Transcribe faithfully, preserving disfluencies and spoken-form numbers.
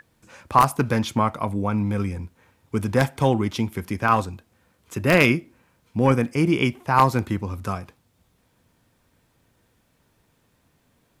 passed the benchmark of one million, with the death toll reaching fifty thousand. Today, more than eighty-eight thousand people have died.